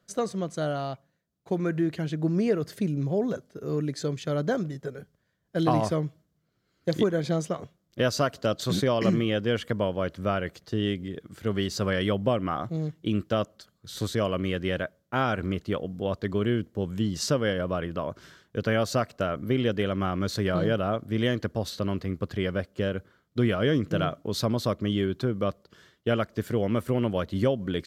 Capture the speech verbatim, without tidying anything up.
nästan som att så här, kommer du kanske gå mer åt filmhållet och liksom köra den biten nu? Eller ja. liksom, jag får ju den känslan. Jag har sagt att sociala medier ska bara vara ett verktyg för att visa vad jag jobbar med. Mm. Inte att sociala medier är mitt jobb och att det går ut på att visa vad jag gör varje dag. Utan jag har sagt det, vill jag dela med mig så gör mm. jag det. Vill jag inte posta någonting på tre veckor, då gör jag inte mm. det. Och samma sak med YouTube, att jag har lagt ifrån mig från att vara ett jobb liksom.